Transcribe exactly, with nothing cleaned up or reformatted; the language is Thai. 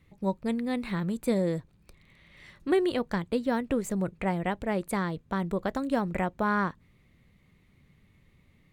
งกเงินเงินหาไม่เจอไม่มีโอกาสได้ย้อนดูสมุดรายรับรายจ่ายปานบัวก็ต้องยอมรับว่า